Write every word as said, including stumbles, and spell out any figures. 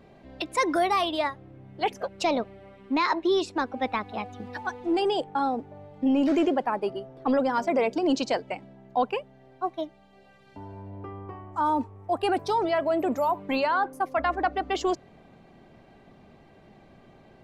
It's a good idea. Let's go. चलो, मैं अभी इश्मा को बता के आती हूँ। नहीं नहीं, आ, नीलू दीदी बता देगी। हम लोग यहाँ से डायरेक्टली नीचे चलते हैं। ओके? ओके। ओके बच्चों, we are going to drop Priya। सब फटाफट अपने अपने शूज